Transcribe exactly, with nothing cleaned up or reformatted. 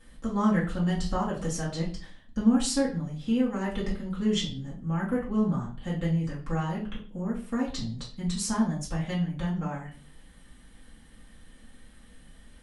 The longer Clement thought of the subject, the more certainly he arrived at the conclusion that Margaret Wilmot had been either bribed or frightened into silence by Henry Dunbar.